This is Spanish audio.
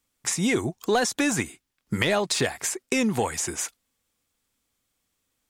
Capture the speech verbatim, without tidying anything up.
makes you less busy. Mail checks, invoices,